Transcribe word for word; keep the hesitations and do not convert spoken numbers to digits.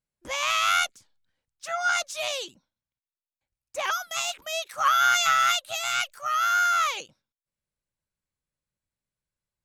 Bet! Georgie! Don't make me cry! I can't cry!